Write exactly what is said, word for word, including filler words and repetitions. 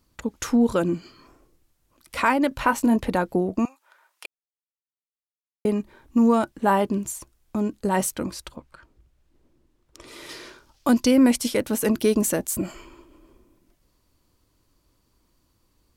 Strukturen, keine passenden Pädagogen, nur Leidens- und Leistungsdruck. Und dem möchte ich etwas entgegensetzen.